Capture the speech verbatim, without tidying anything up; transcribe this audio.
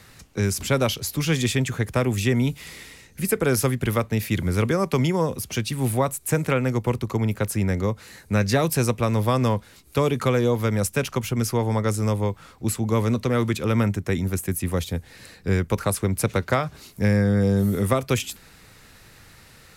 sprzedaż stu sześćdziesięciu hektarów ziemi wiceprezesowi prywatnej firmy. Zrobiono to mimo sprzeciwu władz Centralnego Portu Komunikacyjnego. Na działce zaplanowano tory kolejowe, miasteczko przemysłowo-magazynowo-usługowe. No to miały być elementy tej inwestycji właśnie pod hasłem C P K. Wartość